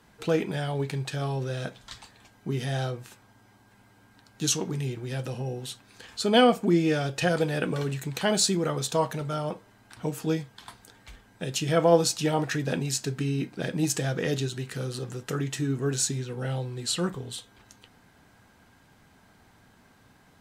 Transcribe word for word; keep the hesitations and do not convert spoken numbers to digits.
Plate now, we can tell that we have just what we need. We have the holes. So now if we uh, tab in edit mode, you can kind of see what I was talking about, hopefully. That you have all this geometry that needs to be that needs to have edges because of the thirty-two vertices around these circles.